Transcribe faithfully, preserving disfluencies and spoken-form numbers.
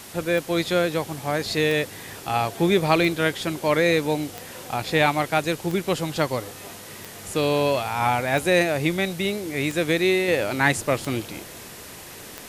সাথে পরিচয় যখন হয় সে খুবই ভালো ইন্টারাকশন করে এবং সে আমার কাজের খুবই প্রশংসা করে। So R as a human being he is a very nice personality.